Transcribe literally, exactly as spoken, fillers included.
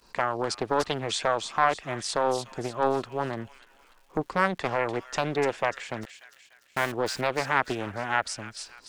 Gao was devoting herself heart and soul to the old woman, who clung to her with tender affection and was never happy in her absence.